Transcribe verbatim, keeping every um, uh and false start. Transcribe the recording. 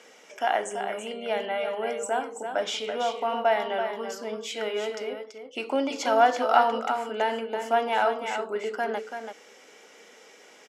Azimio hili yanayoweza kubashiriwa kwamba yanaruhusu nchi yoyote, kikundi cha watu au mtu fulani kufanya au kushughulika na